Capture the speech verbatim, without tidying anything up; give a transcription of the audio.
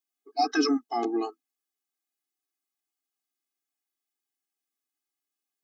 Gat és un poble.